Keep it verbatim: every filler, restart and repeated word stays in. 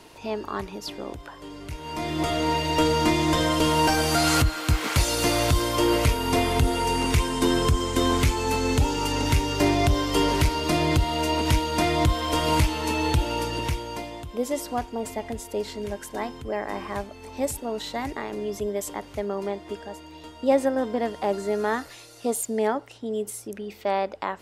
him on his robe. This is what my second station looks like, where I have his lotion. I am using this at the moment because he has a little bit of eczema. His milk, he needs to be fed after